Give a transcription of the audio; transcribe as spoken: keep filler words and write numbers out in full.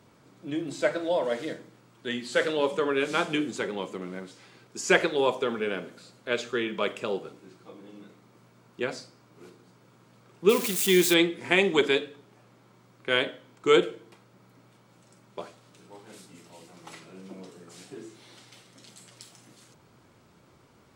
Newton's second law right here. The second law of thermodynamics, not Newton's second law of thermodynamics, the second law of thermodynamics, as created by Kelvin. Yes? A little confusing. Hang with it. Okay? Good? Bye.